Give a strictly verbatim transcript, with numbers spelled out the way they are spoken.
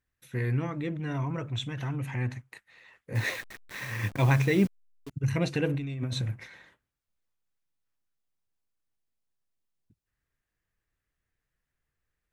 في نوع جبنة عمرك ما سمعت عنه في حياتك. أو هتلاقيه ب خمس تلاف جنيه مثلا.